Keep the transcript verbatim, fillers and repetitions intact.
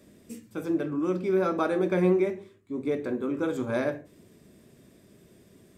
सचिन तेंदुलकर के बारे में कहेंगे, क्योंकि तेंदुलकर जो है